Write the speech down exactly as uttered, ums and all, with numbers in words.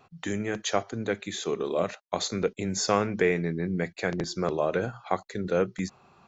Dünya çapındaki sorular, aslında insan beyninin mekanizmaları hakkında bize